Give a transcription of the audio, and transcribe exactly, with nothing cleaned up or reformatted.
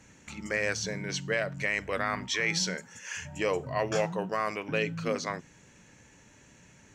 mass in this rap game, but I'm Jason. Yo, I walk around the lake cause I'm